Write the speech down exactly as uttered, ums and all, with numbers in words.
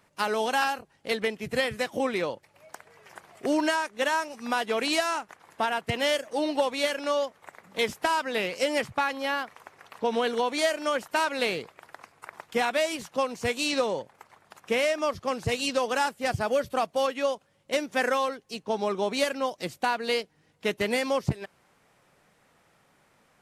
a lograr el veintitrés de julio. Una gran mayoría para tener un gobierno estable en España, como el gobierno estable que habéis conseguido, que hemos conseguido gracias a vuestro apoyo en Ferrol, y como el gobierno estable que tenemos en la